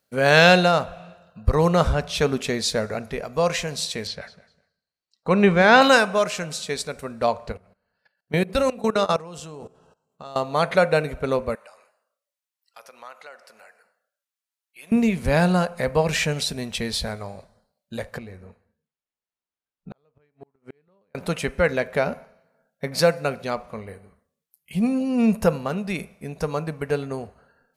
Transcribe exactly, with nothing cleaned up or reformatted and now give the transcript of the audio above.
వేల భ్రూణ హత్యలు చేశాడు, అంటే అబార్షన్స్ చేశాడు. కొన్ని వేల అబార్షన్స్ చేసినటువంటి డాక్టర్. మేమిద్దరం కూడా ఆ రోజు మాట్లాడడానికి పిలువబడ్డాం. అతను మాట్లాడుతున్నాడు, ఎన్ని వేల అబార్షన్స్ నేను చేశానో లెక్కలేదు. నలభై మూడు వేలు ఎంతో చెప్పాడు లెక్క, ఎగ్జాక్ట్ నాకు జ్ఞాపకం లేదు. ఇంతమంది ఇంతమంది బిడ్డలను